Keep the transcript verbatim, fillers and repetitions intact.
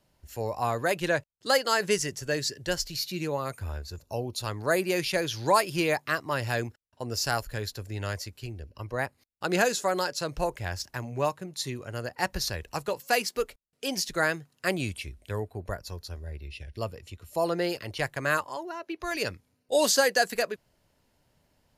for our regular late-night visit to those dusty studio archives of old-time radio shows right here at my home on the south coast of the United Kingdom. I'm Brett. I'm your host for our Nighttime Podcast, and welcome to another episode. I've got Facebook, Instagram, and YouTube. They're all called Brett's Old Time Radio Show. I'd love it if you could follow me and check them out. Oh, that'd be brilliant. Also, don't forget, we